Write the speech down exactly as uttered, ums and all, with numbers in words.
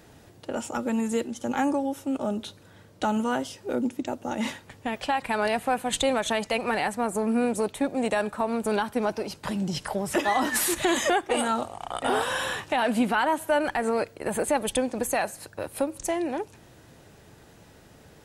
der das organisiert, mich dann angerufen und dann war ich irgendwie dabei. Ja klar, kann man ja voll verstehen. Wahrscheinlich denkt man erstmal so, hm, so Typen, die dann kommen, so nach dem Motto, ich bring dich groß raus. Genau. Ja. Ja, und wie war das dann? Also das ist ja bestimmt, du bist ja erst fünfzehn, ne?